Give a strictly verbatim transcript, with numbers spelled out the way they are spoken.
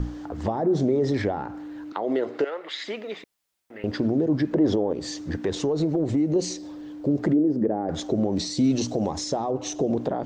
há vários meses já, aumentando significativamente o número de prisões de pessoas envolvidas com crimes graves, como homicídios, como assaltos, como tráfico.